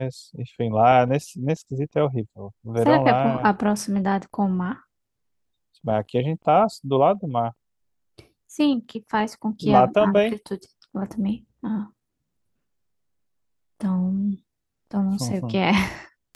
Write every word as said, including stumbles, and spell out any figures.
Mas, enfim, lá, nesse, nesse quesito é horrível. O Será verão que é por lá, a proximidade com o mar? mas aqui a gente tá do lado do mar. Sim, que faz com que a, Lá a também. amplitude lá também. Ah, então, então não sei o que é.